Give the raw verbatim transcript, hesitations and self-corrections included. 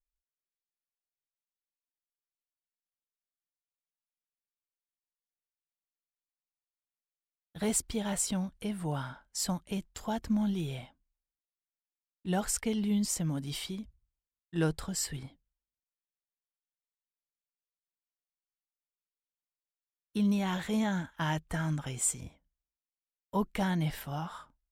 Respiration et voix sont étroitement liées. Lorsque l'une se modifie, l'autre suit. Il n'y a rien à atteindre ici, aucun effort,